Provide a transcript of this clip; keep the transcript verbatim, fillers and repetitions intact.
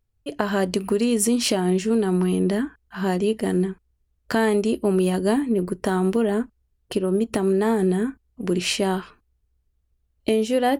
Aha digurizi nshanju na mwenda ahari igana kandi omuyaga nigutambura kiromita munaana buri shaaha. Enjura